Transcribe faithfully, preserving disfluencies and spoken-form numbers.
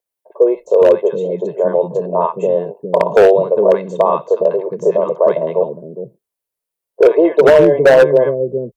Kalisto like just used a Dremel to notch in a hole in the right spot so that it would sit on the right angle. So here's the wiring diagram.